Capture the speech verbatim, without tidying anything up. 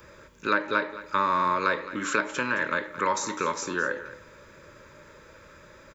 like like uh like reflection right, like glossy glossy right?